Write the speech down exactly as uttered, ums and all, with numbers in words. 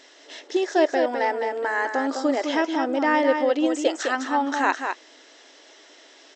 พี่เคยไปโรงแรมนึงมาตอนคืนเนี่ยแทบนอนไม่ได้เลยเพราะได้ยินเสียงข้างห้องค่ะ